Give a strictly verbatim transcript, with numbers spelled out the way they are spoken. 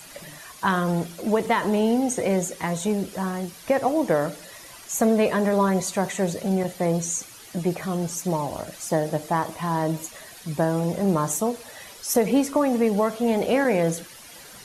Um, what that means is as you uh, get older, some of the underlying structures in your face become smaller. So the fat pads, bone, and muscle. So he's going to be working in areas